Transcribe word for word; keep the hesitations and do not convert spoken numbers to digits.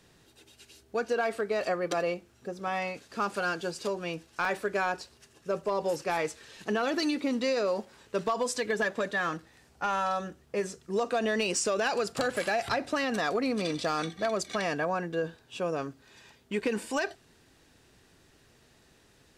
What did I forget, everybody? Because my confidant just told me I forgot the bubbles, guys. Another thing you can do, the bubble stickers I put down, um, is look underneath. So that was perfect. I, I planned that. What do you mean, John? That was planned. I wanted to show them. You can flip